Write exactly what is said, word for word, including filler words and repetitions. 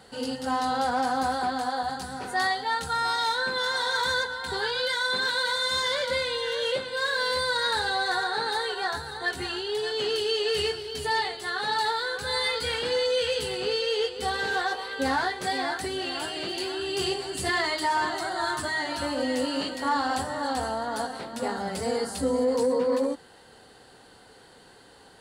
या रसूल